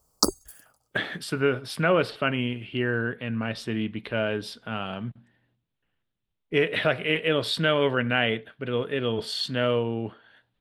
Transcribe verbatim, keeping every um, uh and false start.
So the snow is funny here in my city because um, it like it, it'll snow overnight, but it'll it'll snow.